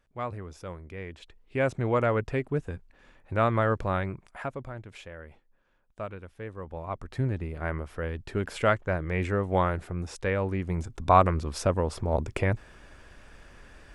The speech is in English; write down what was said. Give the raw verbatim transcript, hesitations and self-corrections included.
While he was so engaged, he asked me what I would take with it, and on my replying, half a pint of sherry, thought it a favorable opportunity, I am afraid, to extract that measure of wine from the stale leavings at the bottoms of several small decanters.